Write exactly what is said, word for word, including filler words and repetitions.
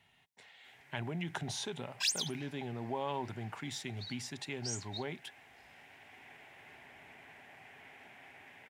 And when you consider that we're living in a world of increasing obesity and overweight,